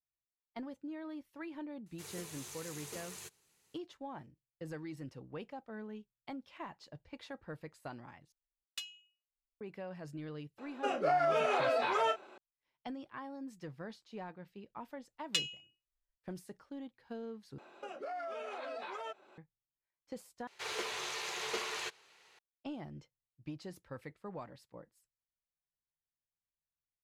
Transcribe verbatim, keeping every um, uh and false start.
And with nearly three hundred beaches in Puerto Rico, each one is a reason to wake up early and catch a picture-perfect sunrise. Rico has nearly three hundred miles of coastline, and the island's diverse geography offers everything from secluded coves with to stunning and beaches perfect for water sports.